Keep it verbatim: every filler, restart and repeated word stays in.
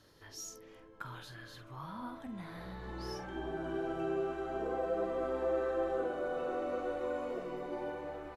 Coses bones.